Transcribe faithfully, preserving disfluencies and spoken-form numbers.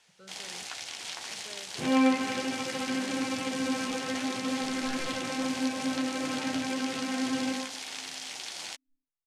Entonces,